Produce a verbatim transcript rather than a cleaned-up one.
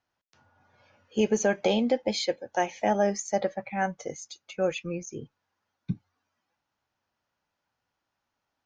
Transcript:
He was ordained a bishop by fellow sedevacantist George Musey.